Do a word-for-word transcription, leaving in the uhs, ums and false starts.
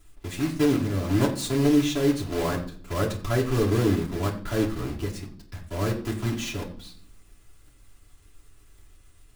If you think there are not so many shades of white, try to paper a room with white paper and get it at five different shops.